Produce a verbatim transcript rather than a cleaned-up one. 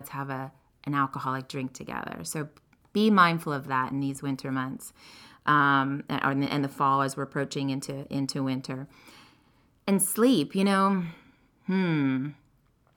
to have a an alcoholic drink together. So be mindful of that in these winter months, um, or in the, in the fall as we're approaching into into winter. And sleep, you know, hmm.